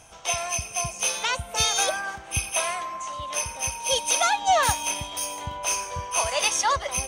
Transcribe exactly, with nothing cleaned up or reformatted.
一番や。これで勝負。